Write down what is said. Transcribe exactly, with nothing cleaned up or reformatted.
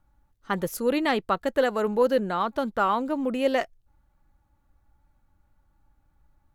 அந்த சொறி நாய் பக்கத்துல வரும்போது நாத்தம் தாங்க முடியல.